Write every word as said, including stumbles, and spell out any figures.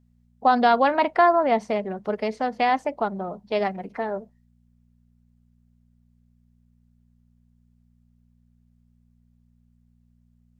Cuando hago el mercado de hacerlo, porque eso se hace cuando llega al mercado.